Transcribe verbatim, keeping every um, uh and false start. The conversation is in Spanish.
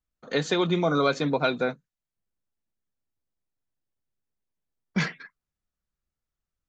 Ese último no lo voy a decir en voz alta.